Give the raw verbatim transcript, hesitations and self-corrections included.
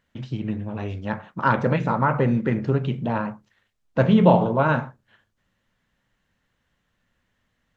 อีกทีหนึ่งอะไรอย่างเงี้ยมันอาจจะไม่สามารถเป็นเป็นธุรกิจได้แต่พี่บอกเลยว่า